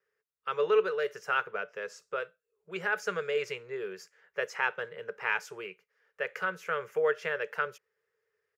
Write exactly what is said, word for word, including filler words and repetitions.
I'm a little bit late to talk about this, but we have some amazing news that's happened in the past week that comes from four chan, that comes